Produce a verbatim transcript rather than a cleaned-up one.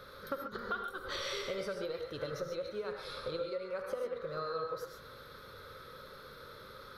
E mi sono divertita, mi sono divertita e li voglio ringraziare perché mi hanno dato la possibilità.